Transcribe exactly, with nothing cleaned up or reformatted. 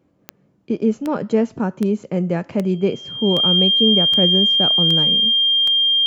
it is not just parties and their candidates who are making their presence felt online